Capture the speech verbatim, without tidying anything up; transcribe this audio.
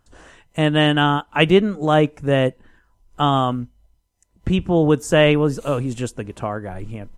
And then uh, I didn't like that um, people would say, well, he's, oh, he's just the guitar guy. He can't